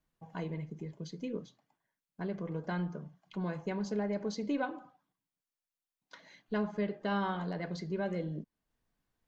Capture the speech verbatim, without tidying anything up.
hay beneficios positivos, ¿vale? Por lo tanto, como decíamos en la diapositiva, la oferta, la diapositiva del